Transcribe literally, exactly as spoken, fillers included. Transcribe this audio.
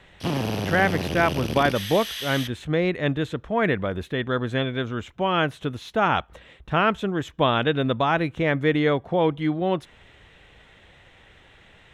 Traffic stop was by the book. I'm dismayed and disappointed by the state representative's response to the stop. Thompson responded in the body cam video, quote, "You won't..."